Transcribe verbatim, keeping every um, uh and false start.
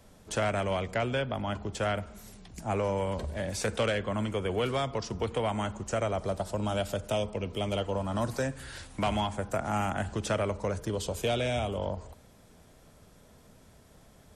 Escuchar a los alcaldes, vamos a escuchar a los eh, sectores económicos de Huelva, por supuesto vamos a escuchar a la plataforma de afectados por el plan de la Corona Norte, vamos a, afectar, a escuchar a los colectivos sociales, a los